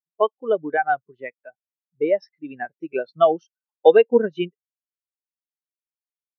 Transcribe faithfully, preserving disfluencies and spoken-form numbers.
pot col·laborar en el projecte, bé escrivint articles nous o bé corregint